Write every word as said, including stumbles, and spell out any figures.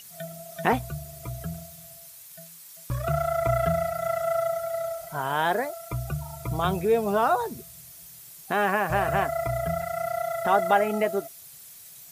Eh? Are මං කිව්වේ මොනවද? හා හා හා හා. තවත් බලන්න